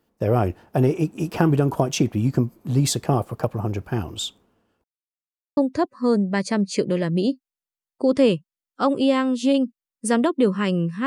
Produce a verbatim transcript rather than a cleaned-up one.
their own. And it, it, it can be done quite cheaply. You can lease a car for a couple of hundred pounds. Không thấp hơn ba trăm triệu đô la Mỹ. Cụ thể, ông Yang Jing, giám đốc điều hành